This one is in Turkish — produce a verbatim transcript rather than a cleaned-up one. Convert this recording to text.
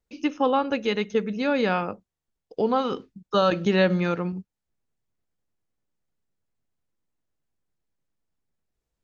falan da gerekebiliyor ya. Ona da giremiyorum.